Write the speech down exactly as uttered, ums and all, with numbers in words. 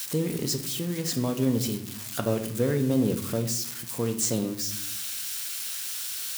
There is a curious modernity about very many of Christ's recorded sayings.